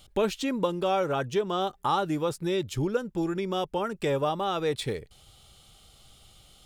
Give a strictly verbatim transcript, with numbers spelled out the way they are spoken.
પશ્ચિમ બંગાળ રાજ્યમાં આ દિવસને ઝુલન પૂર્ણિમા પણ કહેવામાં આવે છે.